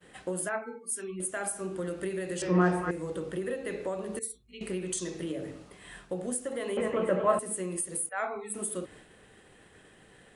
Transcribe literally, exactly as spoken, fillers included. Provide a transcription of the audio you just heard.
O zakupu sa Ministarstvom poljoprivrede, šumarstva i vodoprivrede podnete su tri krivične prijave. Obustavljena je isplata podsticajnih sredstava u iznosu od